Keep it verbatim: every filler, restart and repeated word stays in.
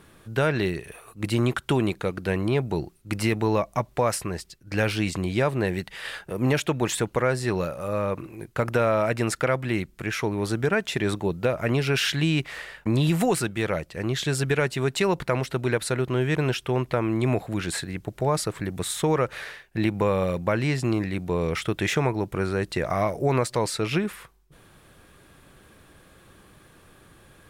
Далее, где никто никогда не был, где была опасность для жизни явная. Ведь меня что больше всего поразило, когда один из кораблей пришел его забирать через год, да, они же шли не его забирать, они шли забирать его тело, потому что были абсолютно уверены, что он там не мог выжить среди папуасов, либо ссора, либо болезни, либо что-то еще могло произойти. А он остался жив.